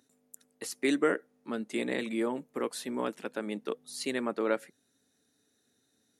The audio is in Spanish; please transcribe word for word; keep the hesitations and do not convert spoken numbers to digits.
Spielberg mantiene el guion próximo al tratamiento cinematográfico.